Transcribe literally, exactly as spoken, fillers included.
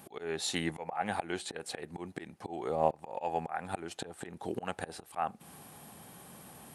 øh, sige, hvor mange har lyst til at tage et mundbind på, og, og hvor mange har lyst til at finde coronapasset frem.